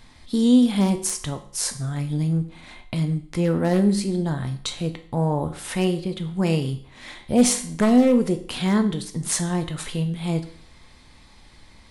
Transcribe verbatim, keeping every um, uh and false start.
He had stopped smiling, and the rosy light had all faded away, as though the candles inside of him had